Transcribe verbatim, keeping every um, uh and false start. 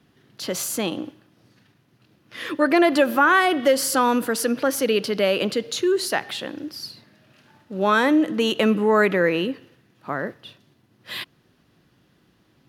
to sing. We're going to divide this psalm for simplicity today into two sections. One, the embroidery part,